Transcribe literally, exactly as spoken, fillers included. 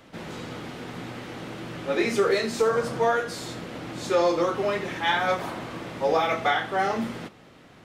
Now these are in-service parts, so they're going to have a lot of background.